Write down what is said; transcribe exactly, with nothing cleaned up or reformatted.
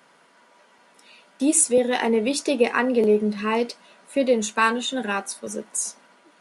Dies wäre eine wichtige Angelegenheit für den spanischen Ratsvorsitz.